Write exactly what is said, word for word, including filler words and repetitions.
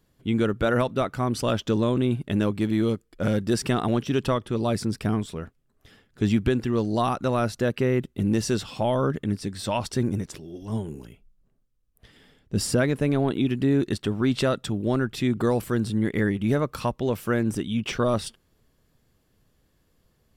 You can go to betterhelp.com slash Delony, and they'll give you a, a discount. I want you to talk to a licensed counselor because you've been through a lot the last decade, and this is hard, and it's exhausting, and it's lonely. The second thing I want you to do is to reach out to one or two girlfriends in your area. Do you have a couple of friends that you trust